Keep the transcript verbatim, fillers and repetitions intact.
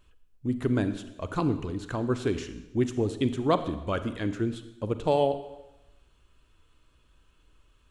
We commenced a commonplace conversation, which was interrupted by the entrance of a tall,